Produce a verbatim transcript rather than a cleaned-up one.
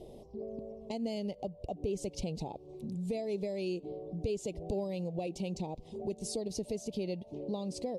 and then a, a basic tank top. Very, very basic, boring white tank top with the sort of sophisticated long skirt.